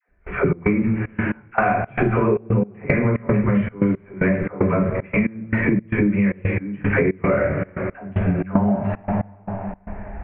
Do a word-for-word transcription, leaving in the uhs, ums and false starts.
for the week. Uh, just to let know, anyone coming to my shows for the next couple of months, if you could do me a huge favour and not